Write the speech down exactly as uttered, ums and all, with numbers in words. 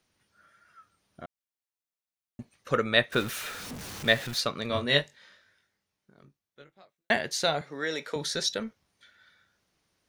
Uh, put a map of map of something on there. Um, but apart from that, it's a really cool system.